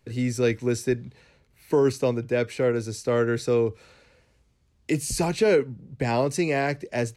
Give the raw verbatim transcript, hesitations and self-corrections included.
He's like listed first on the depth chart as a starter. So it's such a balancing act as